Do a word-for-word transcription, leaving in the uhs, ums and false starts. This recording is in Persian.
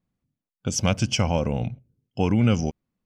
قسمت چهارم، قرون وسطی.